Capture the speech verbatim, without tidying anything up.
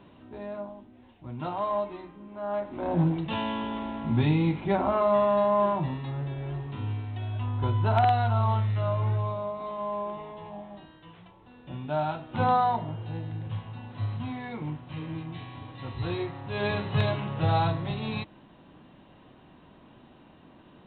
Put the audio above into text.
still when all these nightmares become real. 'Cause I don't know, and I don't think you see the places inside me.